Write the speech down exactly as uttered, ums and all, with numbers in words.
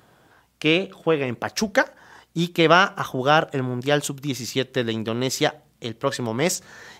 que juega en Pachuca y que va a jugar el Mundial sub diecisiete de Indonesia el próximo mes